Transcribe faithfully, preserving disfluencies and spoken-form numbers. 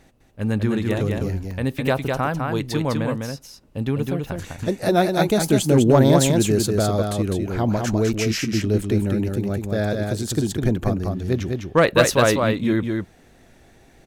And then do, and it, then again. do it again. And if you, and got, if you the got the time, wait two, wait more, two minutes more minutes and do it and a third time. And, and, I, and I guess I there's, there's no one answer to this about, you know, you know how much weight you should be lifting or anything like that, because it's going to depend upon the individual. Right. That's why you're